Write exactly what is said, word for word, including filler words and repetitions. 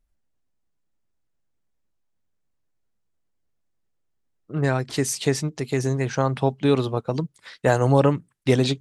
Ya kes, kesinlikle kesinlikle şu an topluyoruz bakalım. Yani umarım gelecek